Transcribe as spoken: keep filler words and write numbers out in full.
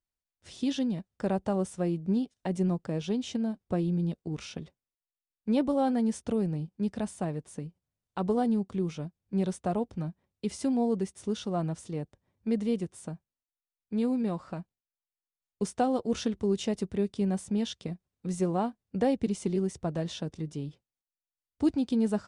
В хижине коротала свои дни одинокая женщина по имени Уршель. Не была она ни стройной, ни красавицей, а была неуклюжа, нерасторопна, и всю молодость слышала она вслед: «Медведица! Неумеха!». Устала Уршель получать упреки и насмешки, взяла, да и переселилась подальше от людей. Путники не захватывали